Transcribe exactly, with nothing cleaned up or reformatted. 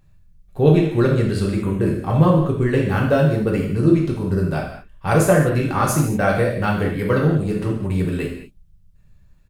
கோவில் குளம் என்று சொல்லிக்கொண்டு அம்மாவுக்கு பிள்ளை நான்தான் என்பதை நிரூபித்துக் கொண்டிருந்தான். அரசாள்வதில் ஆசை உண்டாக நாங்கள் எவ்வளவோ முயன்றும் முடியவில்லை.